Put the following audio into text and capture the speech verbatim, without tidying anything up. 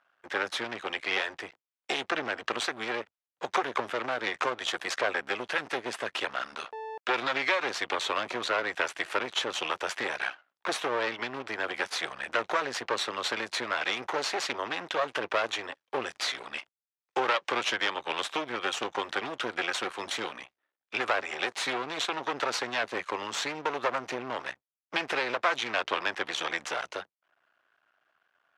interazioni con i clienti e prima di proseguire occorre confermare il codice fiscale dell'utente che sta chiamando. Per navigare si possono anche usare i tasti freccia sulla tastiera. Questo è il menu di navigazione, dal quale si possono selezionare in qualsiasi momento altre pagine o lezioni. Ora procediamo con lo studio del suo contenuto e delle sue funzioni. Le varie lezioni sono contrassegnate con un simbolo davanti al nome, mentre la pagina attualmente visualizzata